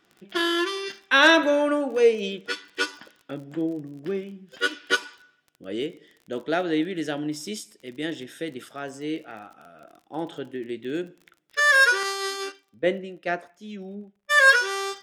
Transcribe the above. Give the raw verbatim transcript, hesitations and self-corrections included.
I'm gonna wait, I'm gonna wait. Vous voyez? Donc là, vous avez vu les harmonicistes, eh bien, j'ai fait des phrasés à, à, entre deux, les deux. Bending quatre, tiou.